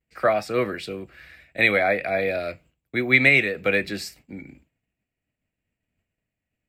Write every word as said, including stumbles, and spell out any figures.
cross over. So anyway, I, I uh, we, we made it, but it just,